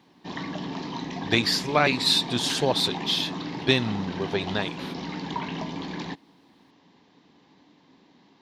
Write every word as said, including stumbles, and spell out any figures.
They slice the sausage thin with a knife.